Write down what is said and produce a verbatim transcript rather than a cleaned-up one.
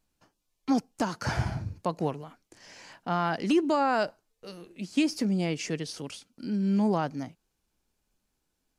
вот так, по горло. А, либо э, есть у меня еще ресурс. Ну ладно.